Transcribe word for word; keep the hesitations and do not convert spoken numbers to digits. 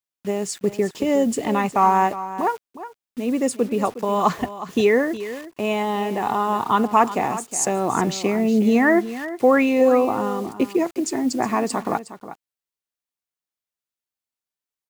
this with your kids, and I thought, well, maybe this would be helpful here and uh, on the podcast. So I'm sharing here for you um, if you have concerns about how to talk about